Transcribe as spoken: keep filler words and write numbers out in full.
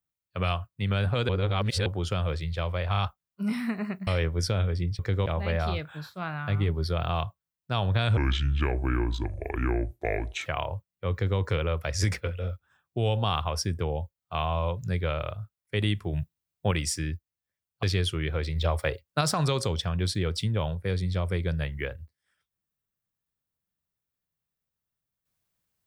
有没有？你们喝的我的咖啡都不算核心消费哈，哦也不算核心可口消费啊 ，Nike 也不算啊 ，Nike 也不算啊。那我们看核心消费有什么？有宝乔，有可口可乐、百事可乐、沃尔玛、好事多，然后那个飞利浦、莫里斯，这些属于核心消费。那上周走强就是有金融、非核心消费跟能源。